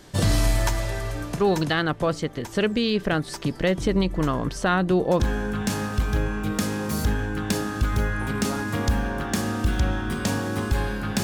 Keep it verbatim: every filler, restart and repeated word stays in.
Drugog dana posjete Srbiji, francuski predsjednik u Novom Sadu o...